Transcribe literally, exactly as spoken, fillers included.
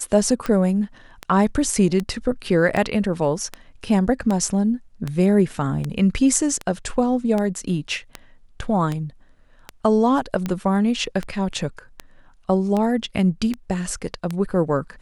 thus accruing, I proceeded to procure at intervals cambric muslin, very fine, in pieces of twelve yards each, twine, a lot of the varnish of caoutchouc, a large and deep basket of wickerwork